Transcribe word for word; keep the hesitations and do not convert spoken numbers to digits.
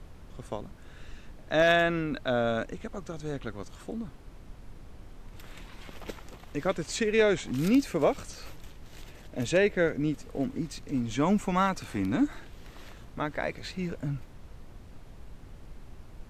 gevallen. En uh, ik heb ook daadwerkelijk wat gevonden. Ik had dit serieus niet verwacht. En zeker niet om iets in zo'n formaat te vinden. Maar kijk eens hier een